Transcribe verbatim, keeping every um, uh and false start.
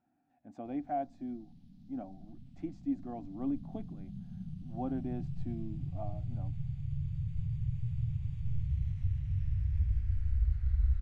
And so they've had to, you know, teach these girls really quickly what it is to, uh, you know,